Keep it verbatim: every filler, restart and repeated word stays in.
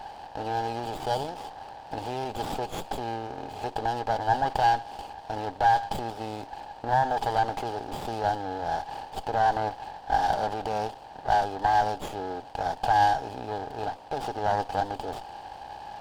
Then you're in the user settings, and here you just switch to, hit the menu button one more time, and you're back to the normal telemetry that you see on your uh, speedometer uh, every day, uh, your mileage, your uh, time, your, you know, basically all the telemetry.